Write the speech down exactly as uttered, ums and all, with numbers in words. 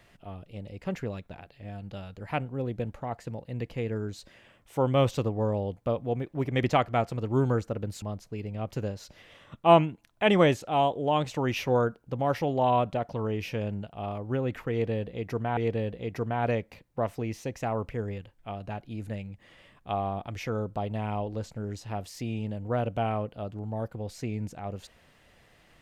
uh, in a country like that. And uh, there hadn't really been proximal indicators for most of the world, but we'll, we can maybe talk about some of the rumors that have been months leading up to this. Um, anyways, uh, long story short, the martial law declaration uh, really created a dramatic, a dramatic, roughly six-hour period uh, that evening. Uh, I'm sure by now listeners have seen and read about uh, the remarkable scenes out of